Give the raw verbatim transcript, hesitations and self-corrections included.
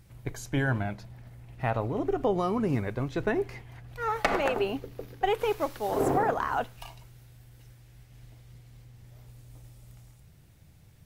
experiment had a little bit of baloney in it, don't you think? Uh, maybe. But it's April Fool's. We're allowed.